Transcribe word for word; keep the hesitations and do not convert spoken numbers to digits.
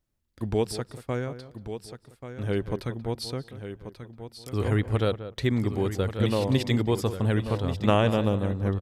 Geburtstag gefeiert. Geburtstag gefeiert. Ein Harry Potter Geburtstag. Harry Potter Geburtstag. Also Harry Potter Themengeburtstag. Genau. Nicht, nicht den Geburtstag von Harry Potter. Nein, nein, nein, nein. Harry